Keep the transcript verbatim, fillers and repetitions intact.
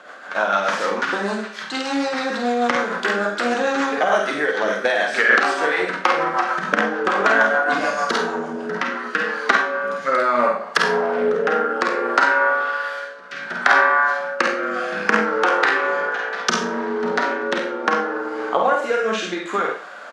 Uh, so I like to hear it like that. So okay. Straight. Uh. I wonder if the other one should be put